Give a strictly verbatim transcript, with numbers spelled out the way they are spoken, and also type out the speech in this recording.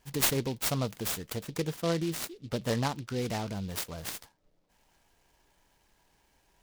I've disabled some of the certificate authorities, but they're not grayed out on this list.